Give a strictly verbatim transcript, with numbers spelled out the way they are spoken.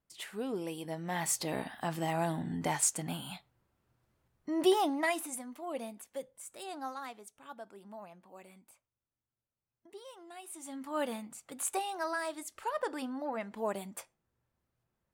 Truly the master of their own destiny. Being nice is important, but staying alive is probably more important. Being nice is important, but staying alive is probably more important.